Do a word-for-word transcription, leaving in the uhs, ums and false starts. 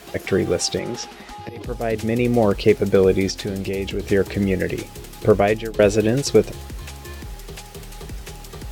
directory listings. They provide many more capabilities to engage with your community. Provide your residents with